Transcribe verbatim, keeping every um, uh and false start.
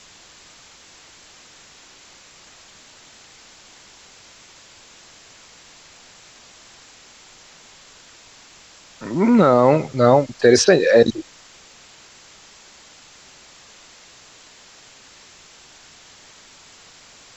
Não, não, interessante. É,